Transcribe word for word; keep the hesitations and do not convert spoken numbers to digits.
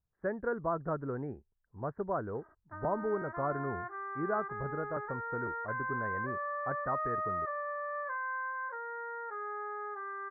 Central బాగ్దాద్లోని మసబాలో bomb ఉన్న కారును Iraq భద్రతా సంస్థలు అడ్డుకున్నాయని అట్టా పేర్కొంది.